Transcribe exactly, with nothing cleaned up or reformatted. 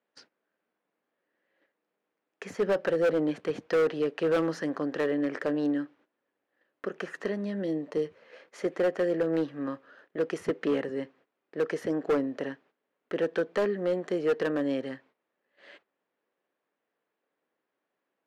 ¿Qué se va a perder en esta historia? ¿Qué vamos a encontrar en el camino? Porque extrañamente se trata de lo mismo, lo que se pierde, lo que se encuentra, pero totalmente de otra manera.